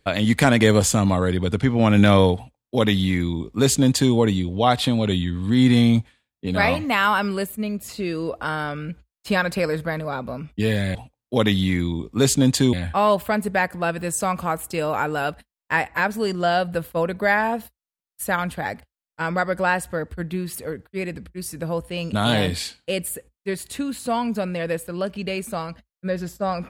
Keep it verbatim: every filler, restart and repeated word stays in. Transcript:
Uh, and you kind of gave us some already, but the people want to know, what are you listening to? What are you watching? What are you reading? You know, right now I'm listening to um, Tiana Taylor's brand new album. Yeah. What are you listening to? Yeah. Oh, front to back, love it. This song called Still, I love. I absolutely love the Photograph soundtrack. Um, Robert Glasper produced or created the producer the whole thing. Nice. And it's there's two songs on there. There's the Lucky Day song, and there's a song